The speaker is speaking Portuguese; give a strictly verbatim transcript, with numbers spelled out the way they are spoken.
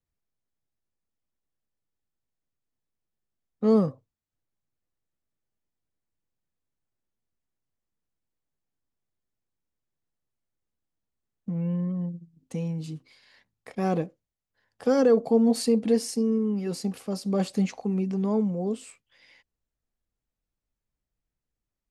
Hã. Hum, entendi. Cara, cara, eu como sempre assim, eu sempre faço bastante comida no almoço.